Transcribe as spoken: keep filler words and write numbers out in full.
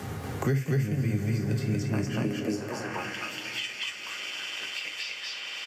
Griffin revealed his